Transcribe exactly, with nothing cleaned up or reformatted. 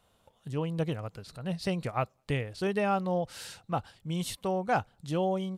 上院だけじゃなかったですかね、選挙あって、それであの、まあ、民主党が上院